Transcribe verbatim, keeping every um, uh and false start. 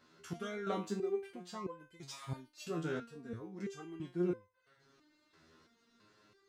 두 달 남짓 남은 평창 올림픽이 잘 치러져야 할 텐데요. 우리 젊은이들은